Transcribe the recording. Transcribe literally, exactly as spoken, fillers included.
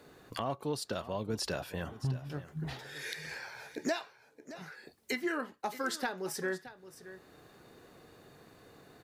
All cool stuff. All good stuff. Yeah. Good stuff, yeah. Now, now, if you're a first-time listener,